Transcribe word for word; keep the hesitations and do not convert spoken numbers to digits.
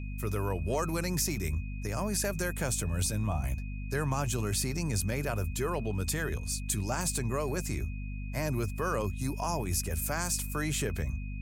For their award-winning seating, they always have their customers in mind. Their modular seating is made out of durable materials to last and grow with you. And with Burrow, you always get fast, free shipping.